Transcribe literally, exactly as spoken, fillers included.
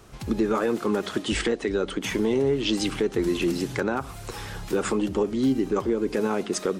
Ou des variantes comme la trutiflette avec de la truite fumée, gésiflette avec des gésiers de canard, de la fondue de brebis, des burgers de canard avec escalope